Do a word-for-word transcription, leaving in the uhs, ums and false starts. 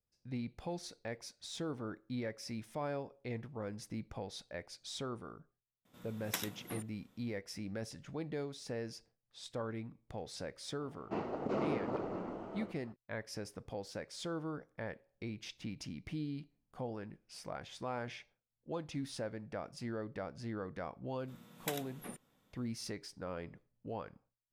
the PulseX server E X E file and runs the PulseX server. The message in the E X E message window says starting PulseX server, and you can access the PulseX server at H T T P colon slash slash one two seven dot zero dot zero dot one colon three six nine one.